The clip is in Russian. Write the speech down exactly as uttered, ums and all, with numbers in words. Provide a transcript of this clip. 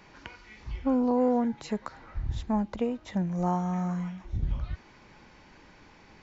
лунтик смотреть онлайн